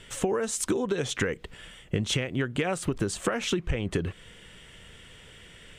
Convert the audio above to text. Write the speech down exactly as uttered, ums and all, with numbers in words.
Forest School District. Enchant your guests with this freshly painted